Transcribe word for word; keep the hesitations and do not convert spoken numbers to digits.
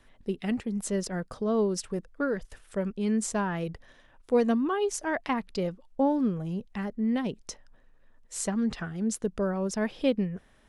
The entrances are closed with earth from inside, for the mice are active only at night. Sometimes the burrows are hidden